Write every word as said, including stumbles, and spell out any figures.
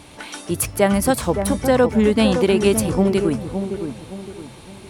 이 직장에서 접촉자로 분류된 이들에게 제공되고 있는